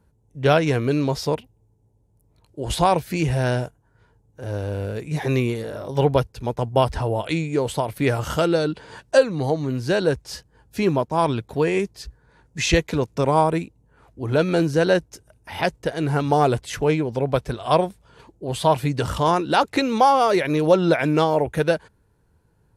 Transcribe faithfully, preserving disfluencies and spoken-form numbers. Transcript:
جاية من مصر وصار فيها آه يعني ضربت مطبات هوائية وصار فيها خلل. المهم نزلت في مطار الكويت بشكل اضطراري، ولما نزلت حتى انها مالت شوي وضربت الارض وصار في دخان، لكن ما يعني ولع النار وكذا.